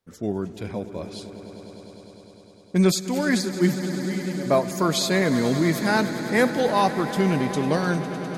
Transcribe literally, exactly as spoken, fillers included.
forward to help us. In the stories that we've been reading about First Samuel, we've had ample opportunity to learn